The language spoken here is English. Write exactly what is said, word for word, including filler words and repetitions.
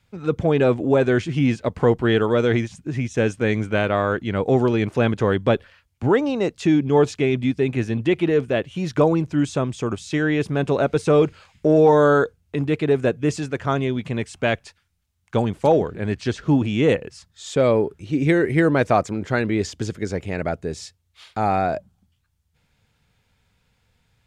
the point of whether he's appropriate or whether he's, he says things that are, you know, overly inflammatory. But bringing it to North's game, do you think is indicative that he's going through some sort of serious mental episode, or indicative that this is the Kanye we can expect going forward and it's just who he is? So he, here, here are my thoughts. I'm trying to be as specific as I can about this. Uh,